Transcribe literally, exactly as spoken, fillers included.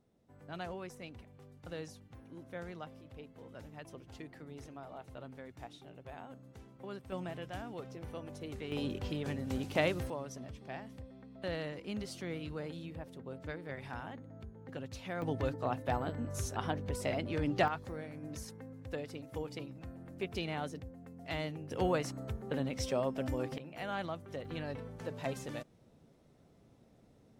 And I always think of those very lucky people that have had sort of two careers in my life that I'm very passionate about. I was a film editor, worked in film and T V here and in the U K before I was a naturopath. The industry where you have to work very, very hard. You've got a terrible work-life balance, one hundred percent. You're in dark rooms, thirteen, fourteen, fifteen hours a day, and always for the next job and working. And I loved it, you know, the, the pace of it.